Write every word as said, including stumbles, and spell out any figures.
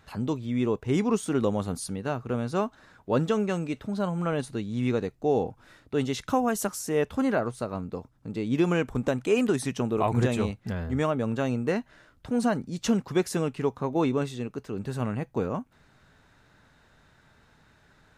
단독 이 위로 베이브 루스를 넘어섰습니다. 그러면서 원정 경기 통산 홈런에서도 이 위가 됐고 또 이제 시카고 화이트삭스의 토니 라루사 감독 이제 이름을 본딴 게임도 있을 정도로 아, 굉장히 네. 유명한 명장인데 통산 이천구백 승을 기록하고 이번 시즌을 끝으로 은퇴 선언을 했고요.